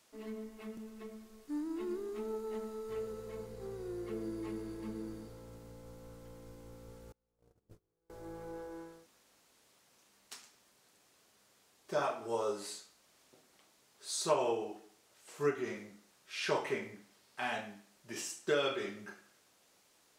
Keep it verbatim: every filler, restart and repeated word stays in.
That was so frigging shocking and disturbing.